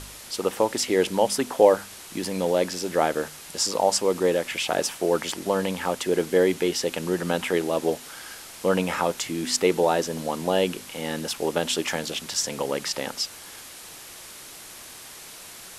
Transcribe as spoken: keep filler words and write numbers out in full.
So the focus here is mostly core, using the legs as a driver. This is also a great exercise for just learning how to, at a very basic and rudimentary level, learning how to stabilize in one leg, and this will eventually transition to single leg stance.